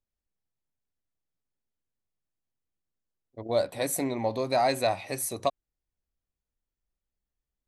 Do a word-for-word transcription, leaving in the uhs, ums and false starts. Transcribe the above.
هو تحس ان الموضوع ده عايز احس طبعا.